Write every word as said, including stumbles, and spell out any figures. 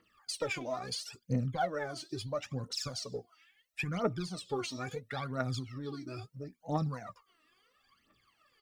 specialized, and Guy-Raz is much more accessible. If you're not a business person, I think Guy-Raz is really the, the on-ramp.